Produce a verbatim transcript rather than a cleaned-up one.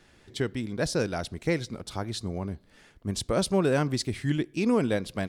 Bilen, der sad Lars Michaelsen og trak i snorene. Men spørgsmålet er, om vi skal hylde endnu en landsmand,